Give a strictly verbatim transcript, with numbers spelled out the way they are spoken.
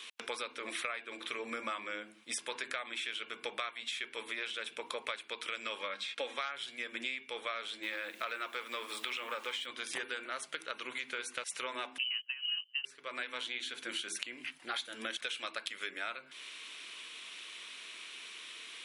Poza tą frajdą, którą my mamy i spotykamy się, żeby pobawić się, powyjeżdżać, pokopać, potrenować. Poważnie, mniej poważnie, ale na pewno z dużą radością to jest jeden aspekt, a drugi to jest ta strona jest chyba najważniejsze w tym wszystkim. Nasz ten mecz też ma taki wymiar.